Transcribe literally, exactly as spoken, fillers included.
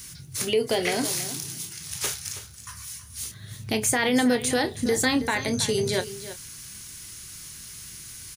blue color. Next, saree number twelve, design pattern changer.